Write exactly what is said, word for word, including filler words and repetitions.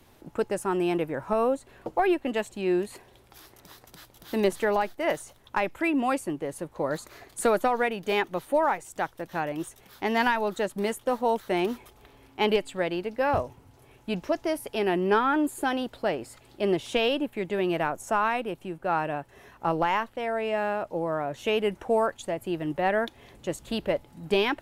put this on the end of your hose, or you can just use the mister like this. I pre-moistened this, of course, so it's already damp before I stuck the cuttings, and then I will just mist the whole thing and it's ready to go. You'd put this in a non-sunny place, in the shade if you're doing it outside. If you've got a, a lath area or a shaded porch, that's even better. Just keep it damp